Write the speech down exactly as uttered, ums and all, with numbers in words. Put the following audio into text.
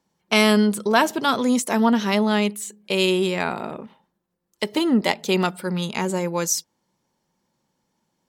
And last but not least, I want to highlight a uh, a thing that came up for me as I was